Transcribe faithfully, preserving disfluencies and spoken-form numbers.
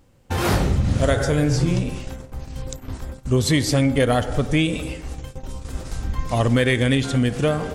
Her Excellency, रूसी संघ के राष्ट्रपति और मेरे घनिष्ठ मित्र